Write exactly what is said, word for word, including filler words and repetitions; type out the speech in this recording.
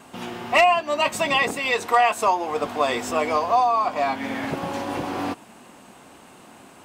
And the next thing I see is grass all over the place. I go, oh heck.